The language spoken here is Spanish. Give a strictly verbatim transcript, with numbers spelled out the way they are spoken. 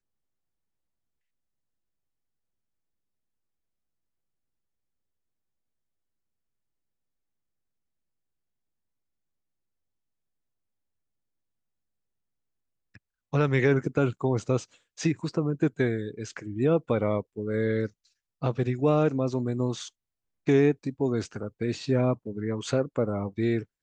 Hola Miguel, ¿qué tal? ¿Cómo estás? Sí, justamente te escribía para poder averiguar más o menos qué tipo de estrategia podría usar para abrir